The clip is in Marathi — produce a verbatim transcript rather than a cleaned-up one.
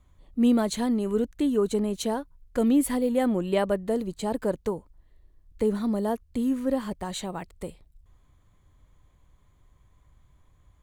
मी माझ्या निवृत्ती योजनेच्या कमी झालेल्या मूल्याबद्दल विचार करतो तेव्हा मला तीव्र हताशा वाटते.